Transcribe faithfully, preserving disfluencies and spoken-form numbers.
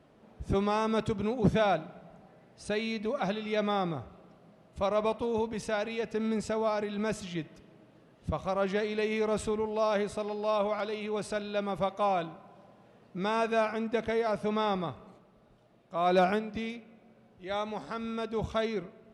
ثمامة بن أثال سيد أهل اليمامة، فربطوه بسارية من سوار المسجد، فخرج إليه رسول الله صلى الله عليه وسلم فقال: ماذا عندك يا ثمامة؟ قال: عندي يا محمد خير